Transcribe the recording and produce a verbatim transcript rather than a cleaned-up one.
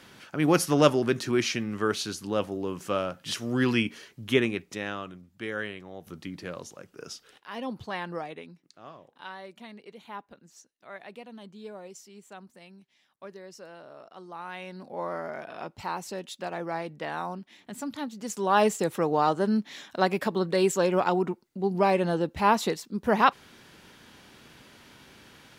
I mean, what's the level of intuition versus the level of uh, just really getting it down and burying all the details like this? I don't plan writing. Oh. I kind of, it happens. Or I get an idea, or I see something, or there's a, a line or a passage that I write down. And sometimes it just lies there for a while. Then, like a couple of days later, I would will write another passage. Perhaps